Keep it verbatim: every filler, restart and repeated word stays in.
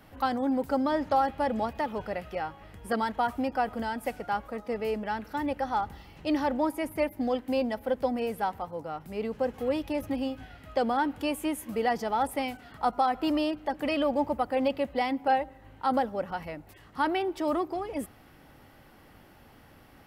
कानून मुकम्मल तौर पर मुअत्तल होकर रह गया। ज़मान पाक में कारकुनान से खिताब करते हुए इमरान खान ने कहा, इन हरबों से सिर्फ मुल्क में नफरतों में इजाफा होगा। मेरे ऊपर कोई केस नहीं, तमाम केसेस बिला जवाब हैं। अब पार्टी में तकड़े लोगों को पकड़ने के प्लान पर अमल हो रहा है। हम इन चोरों को इस